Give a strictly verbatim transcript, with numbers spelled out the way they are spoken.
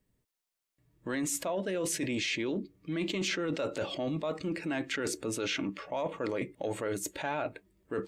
Reinstall the L C D shield, making sure that the home button connector is positioned properly over its pad.